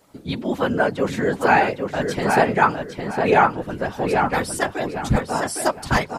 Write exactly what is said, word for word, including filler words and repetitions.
一部分呢，就是在呃前三章，前三第二部分在后三章。Subtype